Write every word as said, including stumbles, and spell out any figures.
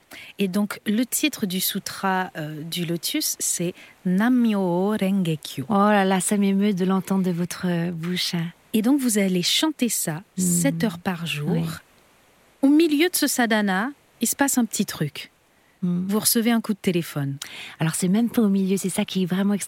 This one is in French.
Et donc, le titre du sutra euh, du lotus, c'est Nam-myoho Renge-kyo. Oh là là, ça m'émeut de l'entendre de votre bouche. Et donc, vous allez chanter ça mmh. sept heures par jour. Oui. Au milieu de ce sadhana, il se passe un petit truc. Mmh. Vous recevez un coup de téléphone. Alors, c'est même pas au milieu, c'est ça qui est vraiment extraordinaire.